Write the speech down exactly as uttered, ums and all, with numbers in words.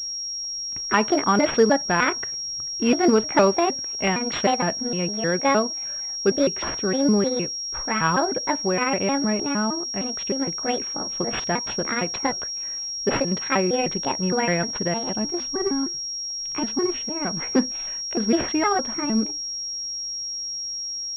I can honestly look back, even with COVID, and say that me a year ago would be extremely proud of where I am right now and extremely grateful for the steps that I took this entire year to get me where I am today. And I just want to, I just want to share them because we see all the time